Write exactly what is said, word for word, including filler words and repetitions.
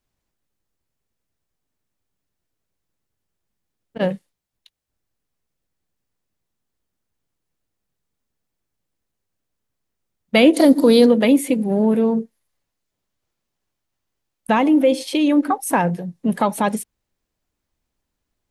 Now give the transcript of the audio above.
É. Bem tranquilo, bem seguro. Vale investir em um calçado. Um calçado